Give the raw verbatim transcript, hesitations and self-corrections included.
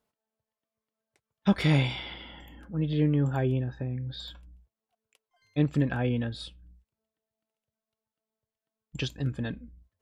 Okay, we need to do new hyena things. Infinite hyenas. Just infinite.